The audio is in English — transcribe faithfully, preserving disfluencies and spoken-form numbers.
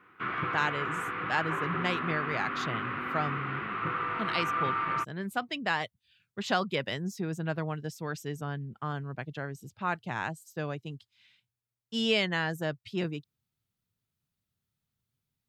that is that is a nightmare reaction from an ice cold person, and something that Rochelle Gibbons, who is another one of the sources on on Rebecca Jarvis's podcast. So I think Ian, as a P O V